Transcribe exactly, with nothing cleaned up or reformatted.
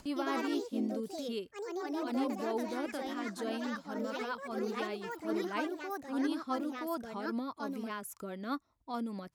तिवारी हिन्दू थिए अनि बौद्ध तथा जैन धर्मका अनुयायीहरूलाई उनीहरूको धर्म अभ्यास गर्न अनुमति